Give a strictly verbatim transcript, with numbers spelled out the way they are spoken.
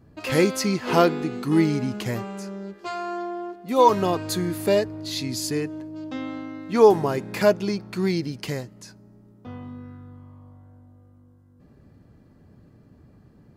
Katie hugged the greedy cat. "You're not too fat," she said. "You're my cuddly greedy cat."